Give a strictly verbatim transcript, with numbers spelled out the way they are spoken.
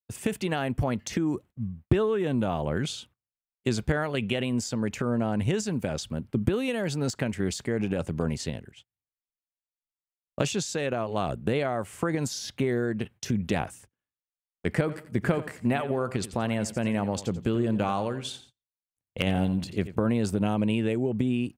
fifty-nine point two billion dollars, is apparently getting some return on his investment. The billionaires in this country are scared to death of Bernie Sanders. Let's just say it out loud. They are friggin' scared to death. The Koch, the Koch network is planning on spending almost a billion dollars. And if Bernie is the nominee, they will be